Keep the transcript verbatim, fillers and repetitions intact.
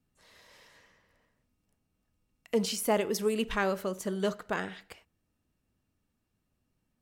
And she said it was really powerful to look back